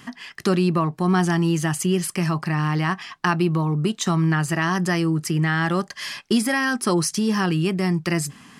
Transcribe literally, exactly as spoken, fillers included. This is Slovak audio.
ktorý bol pomazaný za sýrskeho kráľa, aby bol bičom na zrádzajúci národ, Izraelcov stíhali jeden trest